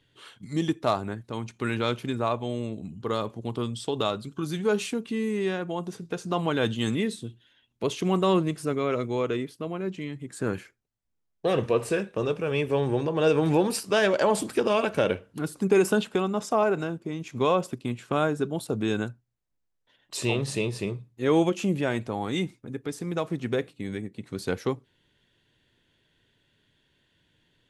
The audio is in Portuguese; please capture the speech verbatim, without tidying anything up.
militar, né? Então, tipo, eles já utilizavam pra, por conta dos soldados. Inclusive, eu acho que é bom até, até você dar uma olhadinha nisso. Posso te mandar os links agora, agora aí, pra você dar uma olhadinha. O que que você acha? Mano, pode ser, manda pra mim, vamos, vamos dar uma olhada, vamos, vamos estudar. É é um assunto que é da hora, cara. É assunto interessante porque é na nossa área, né? Que a gente gosta, que a gente faz, é bom saber, né? Sim, Bom, sim, sim. eu vou te enviar então aí, mas depois você me dá o feedback, ver o que que você achou.